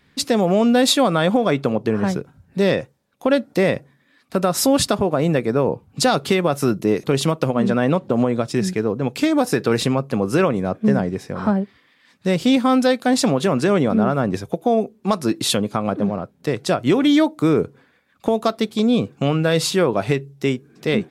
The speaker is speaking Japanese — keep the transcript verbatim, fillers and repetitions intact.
しても問題視はない方がいいと思ってるんです。はい、で、これって、ただそうした方がいいんだけど、じゃあ刑罰で取り締まった方がいいんじゃないのって思いがちですけど、うん、でも刑罰で取り締まってもゼロになってないですよね。うんはい、で、非犯罪化にしてももちろんゼロにはならないんですよ。うん、ここをまず一緒に考えてもらって、じゃあよりよく効果的に問題使用が減っていって、